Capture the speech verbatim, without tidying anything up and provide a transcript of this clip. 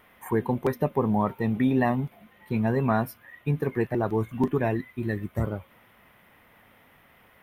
Fue compuesta por Morten Veland, quien además interpreta la voz gutural y la guitarra.